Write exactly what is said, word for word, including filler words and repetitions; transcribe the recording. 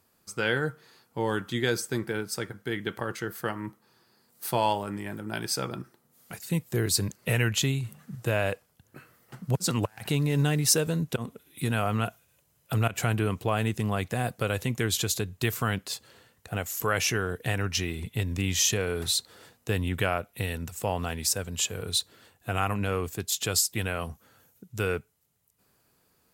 there? Or do you guys think that it's like a big departure from Fall and the end of ninety-seven? I think there's an energy that wasn't lacking in ninety-seven. Don't, you know, I'm not, I'm not trying to imply anything like that, but I think there's just a different kind of fresher energy in these shows than you got in the Fall ninety-seven shows. And I don't know if it's just, you know, the